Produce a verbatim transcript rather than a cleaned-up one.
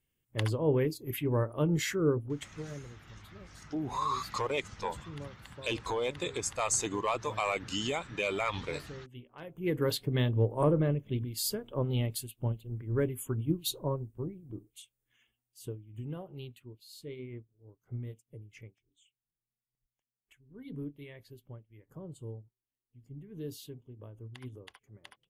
As always, if you are unsure of which parameter comes next, uh, correcto. El cohete está asegurado a la guía de alambre. So the I P address command will automatically be set on the access point and be ready for use on reboot. So you do not need to save or commit any changes. To reboot the access point via console, you can do this simply by the reload command.